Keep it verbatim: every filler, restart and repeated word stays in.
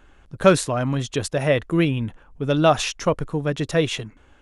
The coastline was just ahead, green, with a lush tropical vegetation.